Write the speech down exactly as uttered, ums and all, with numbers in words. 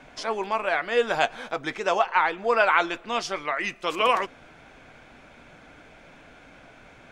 مش اول مره يعملها، قبل كده وقع المولل على ال اتناشر لعيب طلعوا